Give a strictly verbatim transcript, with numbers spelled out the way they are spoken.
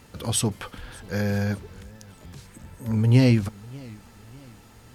osób mniej